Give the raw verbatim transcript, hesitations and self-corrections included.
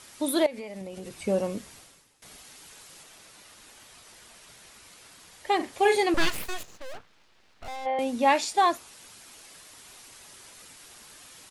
Huzur evlerinde indirtiyorum. Kanka projenin başlığı şu. Ee, yaşlı